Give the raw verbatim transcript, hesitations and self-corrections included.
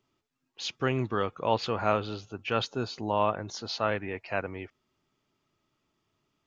Springbrook also houses the Justice, Law and Society Academy.